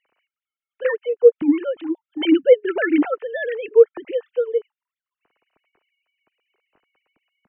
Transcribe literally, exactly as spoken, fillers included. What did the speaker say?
ప్రతి పుట్టినరోజు నేను పెద్దవాడిని అవుతున్నానని గుర్తు చేస్తుంది.